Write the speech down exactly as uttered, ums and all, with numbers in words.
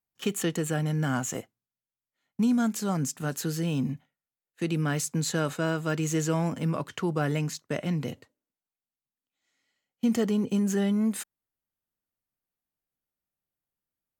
kitzelte seine Nase. Niemand sonst war zu sehen. Für die meisten Surfer war die Saison im Oktober längst beendet. Hinter den Inseln